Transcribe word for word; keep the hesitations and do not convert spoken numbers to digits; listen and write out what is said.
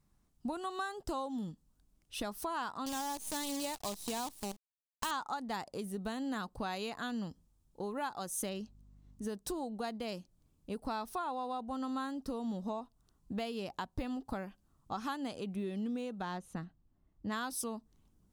Bonumantɔ mu, hwɛfo a ɔnara san yɛ ɔsoafo a ɔda edziban na kwaeɛ ano, owura ɔsɛe, dze too gua dɛ, ekuafo a wɔwɔ bonumantɔ mu hɔ bɛyɛ apem kor, ɔha na aduonum ebiasa. Naaso,